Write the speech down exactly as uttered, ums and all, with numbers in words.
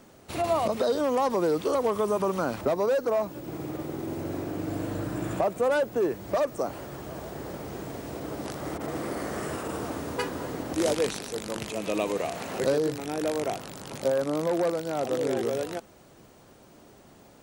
Vabbè, io non lavo vetro, tu dai qualcosa per me. Lavo vetro? Fazzoletti, forza! Io adesso sto cominciando a lavorare, perché eh. tu non hai lavorato. Eh, non ho guadagnato. Non